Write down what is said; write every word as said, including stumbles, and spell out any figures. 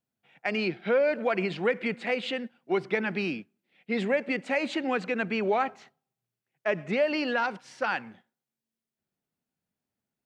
And he heard what his reputation was going to be. His reputation was going to be what? A dearly loved son.